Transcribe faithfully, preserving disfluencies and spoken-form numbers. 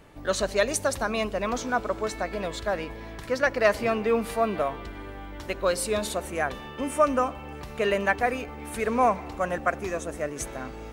Los socialistas también tenemos una propuesta aquí en Euskadi, que es la creación de un fondo de cohesión social, un fondo que el Lehendakari firmó con el Partido Socialista.